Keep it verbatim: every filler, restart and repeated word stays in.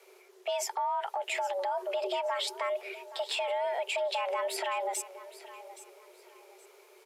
Биз оор учурду бирге баштан кечирүү үчүн жардам сурайбыз.